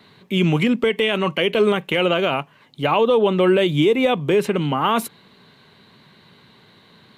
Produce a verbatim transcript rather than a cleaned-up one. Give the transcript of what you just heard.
ಈ ಮುಗಿಲ್ಪೇಟೆ ಅನ್ನೋ ಟೈಟಲ್ನ ಕೇಳಿದಾಗ ಯಾವುದೋ ಒಂದೊಳ್ಳೆ ಏರಿಯಾ ಬೇಸ್ಡ್ ಮಾಸ್